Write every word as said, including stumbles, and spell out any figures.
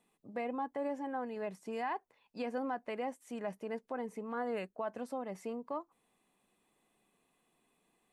ver materias en la universidad y esas materias, si las tienes por encima de cuatro sobre cinco